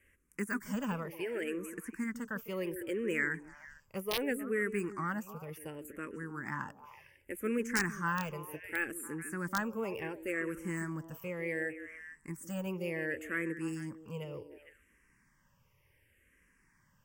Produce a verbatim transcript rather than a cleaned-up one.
it's okay to have our feelings. It's okay to tuck our feelings in there, as long as we're being honest with ourselves about where we're at. It's when we try to hide and suppress. And so if I'm going out there with him, with the farrier, and standing there trying to be, you know,